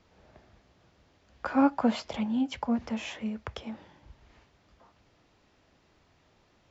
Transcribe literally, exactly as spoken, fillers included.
как устранить код ошибки